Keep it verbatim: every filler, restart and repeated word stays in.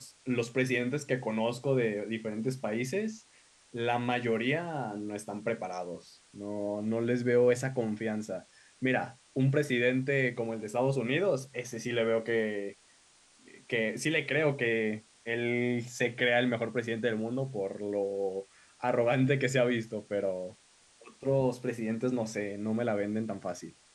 los presidentes que conozco de diferentes países, la mayoría no están preparados. No, no les veo esa confianza. Mira, un presidente como el de Estados Unidos, ese sí le veo que, que sí le creo que él se crea el mejor presidente del mundo por lo arrogante que se ha visto, pero otros presidentes no sé, no me la venden tan fácil.